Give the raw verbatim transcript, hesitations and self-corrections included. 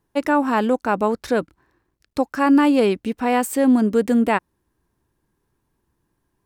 गावहा लकआपआव थ्रोब, थख्खा नायै बिफायासो मोनबोदोंदा।